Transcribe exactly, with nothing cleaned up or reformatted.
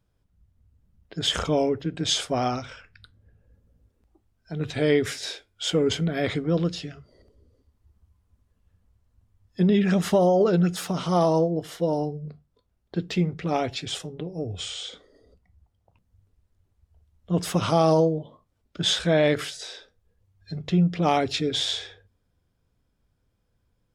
Het is groot, het is zwaar. En het heeft zo zijn eigen willetje. In ieder geval in het verhaal van de tien plaatjes van de os. Dat verhaal beschrijft in tien plaatjes